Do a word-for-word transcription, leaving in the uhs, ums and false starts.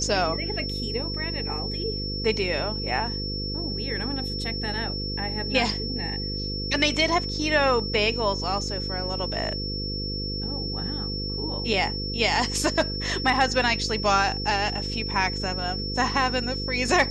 So they have a keto bread at Aldi? They do, yeah. Oh, weird. I'm gonna have to check that out. I have not yeah. seen that. And they did have keto bagels also for a little bit. Oh, wow. Cool. Yeah, yeah. So my husband actually bought uh, a few packs of them to have in the freezer.